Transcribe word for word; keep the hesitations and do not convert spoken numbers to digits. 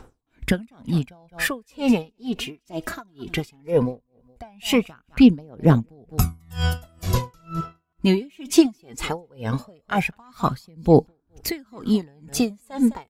整整一周，数千人一直在抗议这项任务，但市长并没有让步。纽约市竞选财务委员会二十八号宣布，最后一轮近三百